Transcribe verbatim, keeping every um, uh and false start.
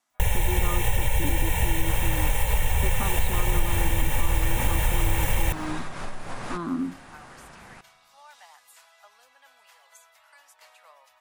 because we would always catch them between the camp. They caught a shadow running down the hallway while Tony was there. Um,